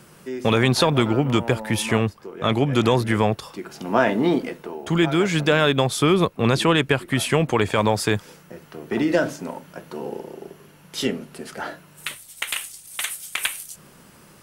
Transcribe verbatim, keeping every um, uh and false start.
On avait une sorte de groupe de percussion, un groupe de danse du ventre. Tous les deux, juste derrière les danseuses, on assurait les percussions pour les faire danser.